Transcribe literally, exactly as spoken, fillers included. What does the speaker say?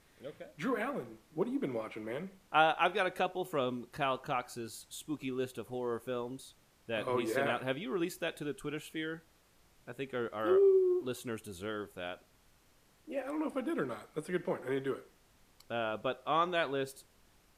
Okay. Drew Allen, what have you been watching, man? Uh, I've got a couple from Kyle Cox's spooky list of horror films that oh, he yeah. sent out. Have you released that to the Twitter sphere? I think our, our listeners deserve that. Yeah, I don't know if I did or not. That's a good point. I need to do it. Uh, but on that list,